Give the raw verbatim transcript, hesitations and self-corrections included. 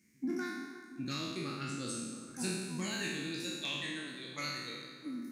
गाँव की आस पास में बड़ा देखोगे ना सर, गाँव के अंदर मत देखो, बड़ा देखोगे।